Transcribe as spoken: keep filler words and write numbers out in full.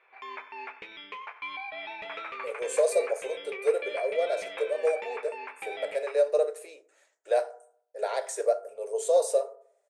الرصاصة المفروض تتضرب الأول عشان تبقى موجودة في المكان اللي هي انضربت فيه. لا، العكس بقى، إن الرصاصة